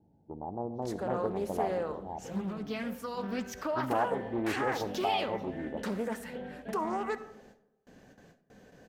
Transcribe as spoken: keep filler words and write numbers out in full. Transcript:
ถูกไหมไม่ไม่ไม่เป็นอันตรายその幻想をぶち壊さん聞けよ飛び出せ動物